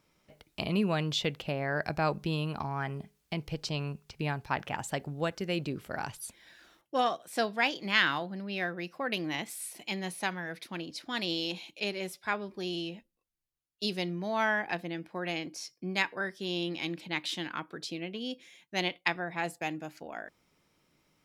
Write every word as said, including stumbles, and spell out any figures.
anyone should care about being on and pitching to be on podcasts? Like, what do they do for us? Well, so right now, when we are recording this in the summer of twenty twenty, it is probably even more of an important networking and connection opportunity than it ever has been before.